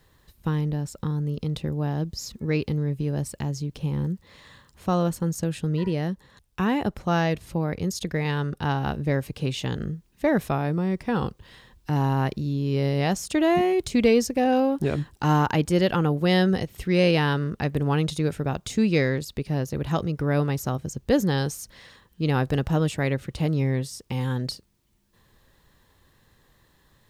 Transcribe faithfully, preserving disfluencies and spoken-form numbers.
find us on the interwebs. Rate and review us as you can. Follow us on social media. I applied for Instagram uh, verification. Verify my account. Uh, yesterday, two days ago. Yeah. Uh, I did it on a whim at three a.m. I've been wanting to do it for about two years because it would help me grow myself as a business. You know, I've been a published writer for ten years, and